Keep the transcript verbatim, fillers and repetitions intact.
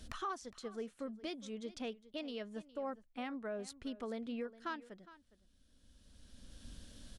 positively forbid you to take any of the Thorpe Ambrose people into your confidence.